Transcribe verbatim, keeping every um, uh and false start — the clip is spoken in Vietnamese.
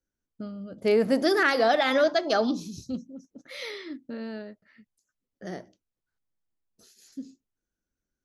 Ừ, thì, thì thứ hai gỡ ra nó có tác dụng. Ừ.